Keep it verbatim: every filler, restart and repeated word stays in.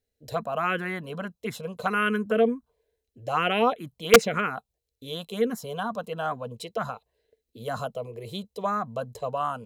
युद्धपराजयनिवृत्तिशृङ्खलानन्तरं दारा इत्येषः एकेन सेनापतिना वञ्चितः, यः तं गृहीत्वा बद्धवान्।